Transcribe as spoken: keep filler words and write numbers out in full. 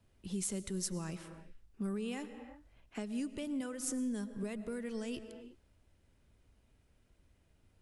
He said to his wife, "Maria, have you been noticing the red bird of late?"